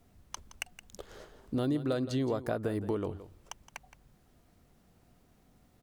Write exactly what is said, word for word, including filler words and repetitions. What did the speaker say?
Nani belanji wakadai bolo.